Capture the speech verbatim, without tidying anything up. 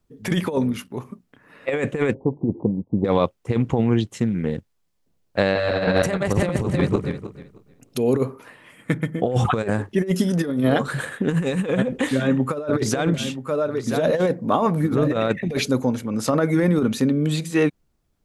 Trik olmuş bu. Evet evet, çok yakın iki cevap. Tempo mu ritim mi? Ee, tempo tempo tempo tempo. Doğru. Oh be. ikide iki gidiyorsun ya. Yani, yani bu kadar bekledim. Güzelmiş. Bu kadar be- güzel. Evet ama gü- Bunu da en başında konuşmadın. Sana güveniyorum. Senin müzik zevkin